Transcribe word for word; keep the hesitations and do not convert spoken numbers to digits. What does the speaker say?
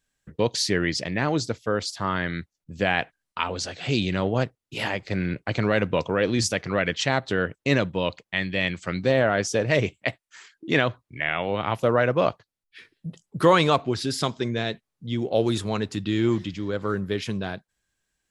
book series. And that was the first time that I was like, hey, you know what? Yeah, I can, I can write a book, or at least I can write a chapter in a book. And then from there I said, hey, you know, now I'll have to write a book. Growing up, was this something that you always wanted to do? Did you ever envision that